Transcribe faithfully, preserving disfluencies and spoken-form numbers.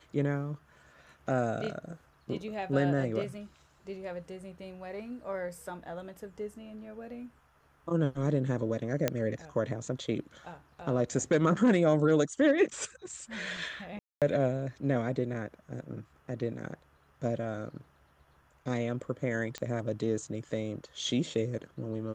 you know. Uh, did, did you have a, a Disney? Did you have a Disney themed wedding or some elements of Disney in your wedding? Oh no, I didn't have a wedding. I got married at the oh. courthouse. I'm cheap. Oh, oh, I like okay. to spend my money on real experiences. Okay. But uh, no, I did not. Um, I did not. But um, I am preparing to have a Disney themed she shed when we move